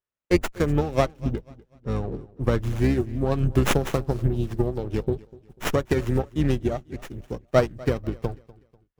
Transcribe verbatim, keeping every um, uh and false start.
extrêmement rapide. Euh, on va viser moins de deux cent cinquante millisecondes environ, soit quasiment immédiat, et que ce ne soit pas une perte de temps.